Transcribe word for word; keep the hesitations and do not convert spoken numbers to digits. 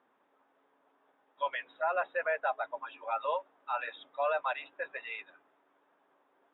Començà la seva etapa com a jugador a l'Escola Maristes de Lleida.